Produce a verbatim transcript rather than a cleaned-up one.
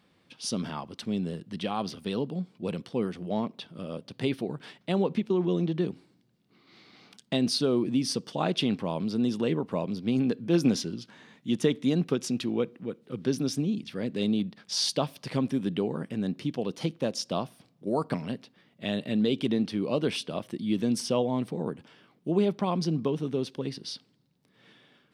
somehow between the, the jobs available, what employers want uh, to pay for, and what people are willing to do. And so these supply chain problems and these labor problems mean that businesses, you take the inputs into what, what a business needs, right? They need stuff to come through the door and then people to take that stuff, work on it, and, and make it into other stuff that you then sell on forward. Well, we have problems in both of those places.